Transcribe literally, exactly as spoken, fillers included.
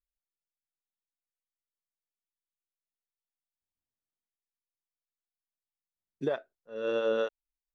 لا. آه